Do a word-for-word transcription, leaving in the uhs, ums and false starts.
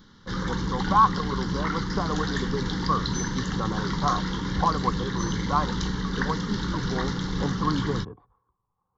Let's go back a little bit. Let's try to win the division first. We've just done that in time. Part of what they believe in dynasty. They won two Super Bowls in three visits.